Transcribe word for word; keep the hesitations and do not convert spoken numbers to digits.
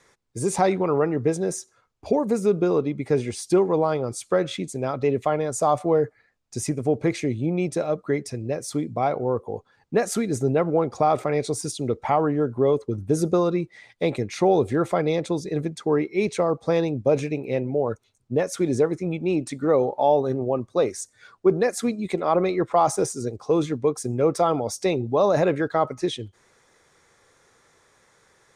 Is this how you want to run your business? Poor visibility because you're still relying on spreadsheets and outdated finance software? To see the full picture, you need to upgrade to NetSuite by Oracle. NetSuite is the number one cloud financial system to power your growth with visibility and control of your financials, inventory, H R, planning, budgeting, and more. NetSuite is everything you need to grow all in one place. With NetSuite, you can automate your processes and close your books in no time while staying well ahead of your competition.